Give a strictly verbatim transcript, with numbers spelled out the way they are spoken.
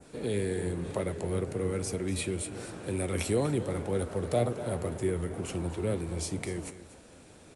Eh, para poder proveer servicios en la región y para poder exportar a partir de recursos naturales. Así que